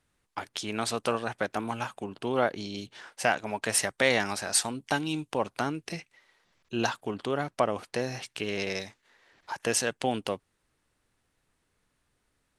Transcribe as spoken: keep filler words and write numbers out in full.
Aquí nosotros respetamos las culturas y, o sea, como que se apegan, o sea, son tan importantes las culturas para ustedes que hasta ese punto.